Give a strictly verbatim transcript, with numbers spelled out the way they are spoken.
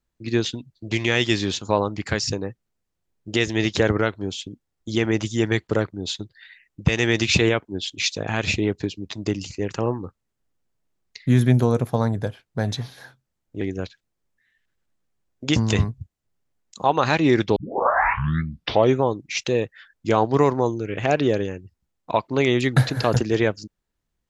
Gidiyorsun dünyayı geziyorsun falan birkaç sene. Gezmedik yer bırakmıyorsun. Yemedik yemek bırakmıyorsun. Denemedik şey yapmıyorsun. İşte her şeyi yapıyorsun. Bütün delilikleri, tamam mı? yüz bin dolara falan gider bence. Ya gider. Gitti. Hmm. Ama her yeri dolu. Tayvan işte, yağmur ormanları, her yer yani. Aklına gelecek bütün tatilleri yaptın.